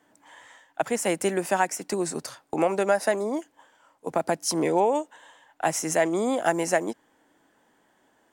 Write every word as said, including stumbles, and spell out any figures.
Après, ça a été de le faire accepter aux autres, aux membres de ma famille, au papa de Timéo, à ses amis, à mes amis.